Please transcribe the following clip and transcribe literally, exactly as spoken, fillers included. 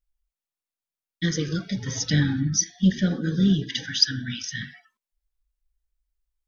As he looked at the stones, he felt relieved for some reason.